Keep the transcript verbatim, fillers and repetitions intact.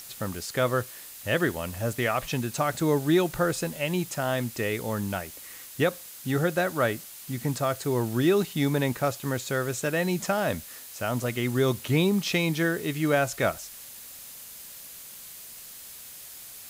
From Discover, everyone has the option to talk to a real person anytime, day or night. Yep, you heard that right. You can talk to a real human in customer service at any time. Sounds like a real game changer if you ask us.